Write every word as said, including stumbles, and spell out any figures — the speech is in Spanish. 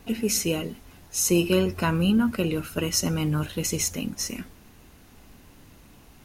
artificial sigue el camino que le ofrece menor resistencia.